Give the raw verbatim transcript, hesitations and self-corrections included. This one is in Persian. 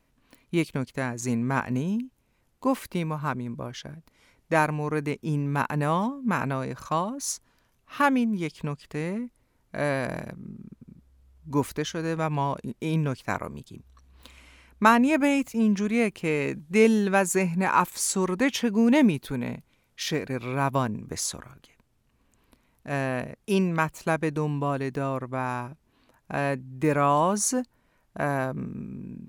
یک نکته از این معنی گفتیم و همین باشد. در مورد این معنا، معنای خاص، همین یک نکته گفته شده و ما این نکته رو میگیم. معنی بیت اینجوریه که دل و ذهن افسرده چگونه میتونه شعر روان بسراگه. این مطلب دنباله دار و دراز